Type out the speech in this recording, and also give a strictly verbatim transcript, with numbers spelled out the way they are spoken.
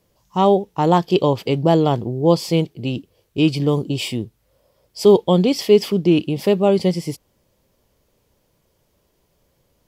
how Alake of Egbaland worsened the age-long issue. So on this fateful day in February twenty sixteen,